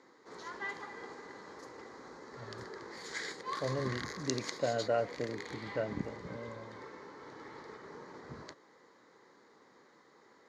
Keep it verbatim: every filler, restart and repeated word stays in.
Onun bir, bir iki tane daha serisi güzeldi.